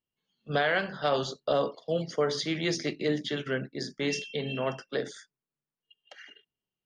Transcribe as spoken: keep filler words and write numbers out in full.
Marang House, a home for seriously ill children, is based in Northcliffe.